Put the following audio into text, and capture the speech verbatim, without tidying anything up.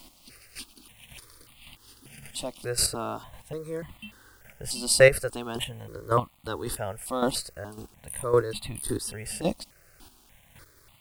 check this uh, thing here. This is a safe that they mentioned in the note that we found first, and the code is two two three six.